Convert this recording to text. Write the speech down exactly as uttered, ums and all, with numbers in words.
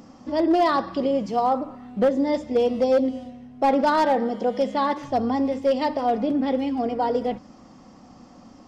travel में आपके लिए जॉब, बिजनेस, लेन देन, परिवार और मित्रों के साथ संबंध, सेहत और दिन भर में होने वाली घटना